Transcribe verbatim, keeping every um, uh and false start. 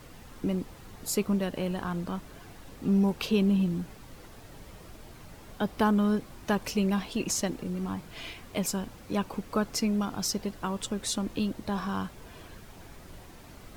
men sekundært alle andre, må kende hende. Og der er noget, der klinger helt sandt ind i mig. Altså, jeg kunne godt tænke mig at sætte et aftryk som en, der har